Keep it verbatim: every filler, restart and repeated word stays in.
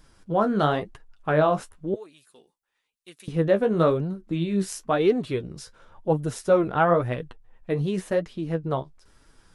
One night I asked War Eagle if he had ever known the use by Indians of the stone arrowhead, and he said he had not.